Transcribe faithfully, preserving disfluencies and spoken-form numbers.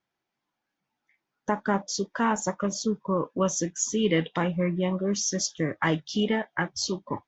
Takatsuka Sakazuko was succeeded by her younger sister Ikeda Atsuko.